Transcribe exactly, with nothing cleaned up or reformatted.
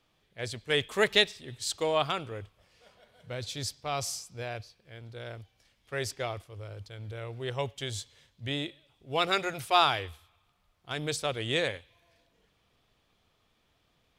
As you play cricket, you score one hundred. But she's past that, and uh, praise God for that. And uh, we hope to be one hundred and five. I missed out a year.